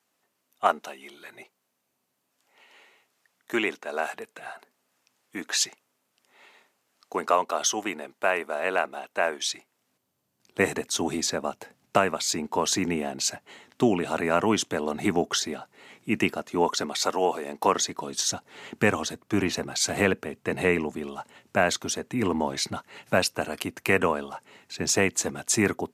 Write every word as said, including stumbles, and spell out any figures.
Antajilleni. Kyliltä lähdetään. Yksi. Kuinka onkaan suvinen päivä elämää täysi. Lehdet suhisevat, taivas sinkoo siniänsä, tuuli harjaa ruispellon hivuksia, itikat juoksemassa ruohojen korsikoissa, perhoset pyrisemässä helpeitten heiluvilla, pääskyset ilmoisna, västäräkit kedoilla, sen seitsemät sirkut